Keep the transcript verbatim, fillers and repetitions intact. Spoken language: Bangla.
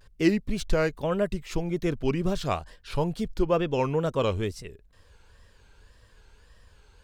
এই পৃষ্ঠায় কর্ণাটিক সঙ্গীতের পরিভাষা সংক্ষিপ্তভাবে বর্ণনা করা হয়েছে।